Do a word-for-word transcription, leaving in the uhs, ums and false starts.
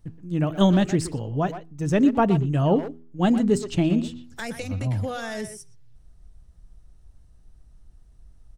you know, elementary school. What does anybody know? When did this change? I think because